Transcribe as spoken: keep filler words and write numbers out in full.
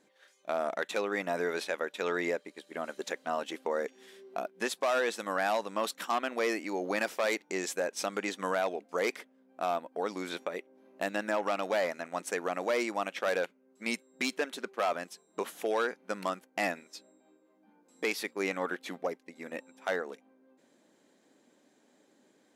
uh, artillery. Neither of us have artillery yet because we don't have the technology for it. Uh, this bar is the morale. The most common way that you will win a fight is that somebody's morale will break um, or lose a fight, and then they'll run away. And then once they run away, you want to try to meet, beat them to the province before the month ends, basically in order to wipe the unit entirely.